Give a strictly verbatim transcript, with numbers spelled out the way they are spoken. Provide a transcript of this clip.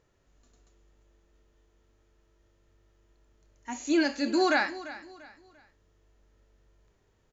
афина ты дура